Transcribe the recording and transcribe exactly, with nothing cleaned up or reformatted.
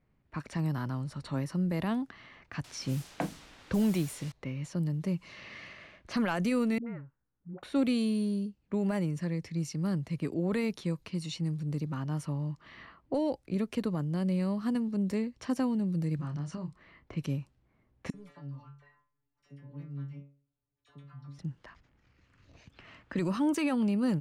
박창현 아나운서, 저의 선배랑 같이 동디 있을 때 했었는데, 참 라디오는 목소리로만 인사를 드리지만 되게 오래 기억해 주시는 분들이 많아서 어? 이렇게도 만나네요 하는 분들, 찾아오는 분들이 많아서 되게 든든한 것 같아요. 진짜 오랜만에 저도 반갑습니다. 그리고 황재경님은